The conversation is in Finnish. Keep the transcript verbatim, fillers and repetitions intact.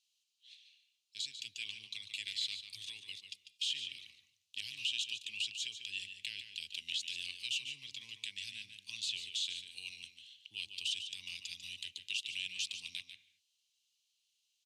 Ja sitten teillä on mukana kirjassa Robert Shiller. Ja hän on siis tutkinut sijoittajien käyttäytymistä. Ja jos on ymmärtänyt oikein, niin hänen ansioikseen on luettu sitten tämä, että hän on ikään kuin pystynyt ennustamaan